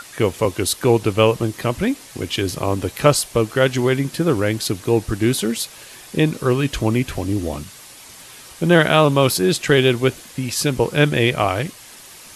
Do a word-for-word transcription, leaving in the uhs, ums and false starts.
GoFocus Gold Development Company, which is on the cusp of graduating to the ranks of gold producers in early twenty twenty-one. Minera Alamos is traded with the symbol M A I